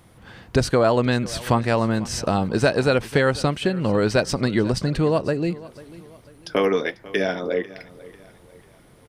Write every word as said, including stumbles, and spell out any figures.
Disco elements, funk elements. Um, is that is that a fair assumption, or is that something that you're listening to a lot lately? Totally. Yeah. Like